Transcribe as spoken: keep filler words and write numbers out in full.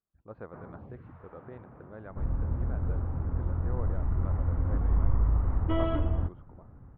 lasevad ennast eksitada peenetel väljamaistel nimedel, kelle teooria tulevad aga välja imetusest, hakatakse uskuma.